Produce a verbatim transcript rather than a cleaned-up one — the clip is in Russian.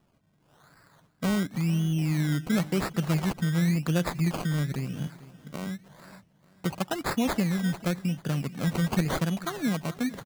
Ну и ты находишься под воздействием манипуляции длительное время. Да? То есть в каком-то смысле нужно стать, ну, прям вот, на начале серым камнем, а потом